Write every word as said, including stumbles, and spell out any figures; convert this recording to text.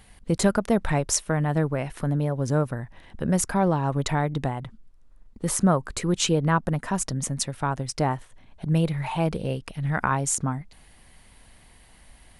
They took up their pipes for another whiff when the meal was over, but Miss Carlyle retired to bed. The smoke, to which she had not been accustomed since her father's death, had made her head ache and her eyes smart.